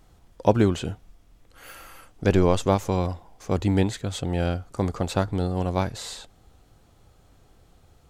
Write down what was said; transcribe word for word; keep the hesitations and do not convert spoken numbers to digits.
oplevelse. Hvad det jo også var for, for de mennesker, som jeg kom i kontakt med undervejs.